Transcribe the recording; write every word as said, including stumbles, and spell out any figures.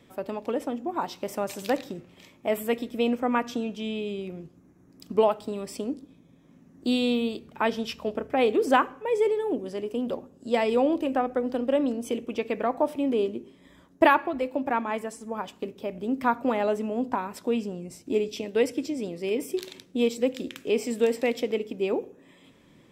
Só tem uma coleção de borracha, que são essas daqui. Essas aqui que vem no formatinho de bloquinho, assim. E a gente compra pra ele usar, mas ele não usa, ele tem dó. E aí ontem tava perguntando pra mim se ele podia quebrar o cofrinho dele pra poder comprar mais dessas borrachas, porque ele quer brincar com elas e montar as coisinhas. E ele tinha dois kitzinhos, esse e esse daqui. Esses dois foi a tia dele que deu.